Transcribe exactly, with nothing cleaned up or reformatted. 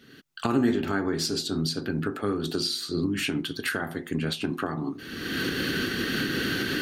Automated highway systems have been proposed as a solution to the traffic congestion problem.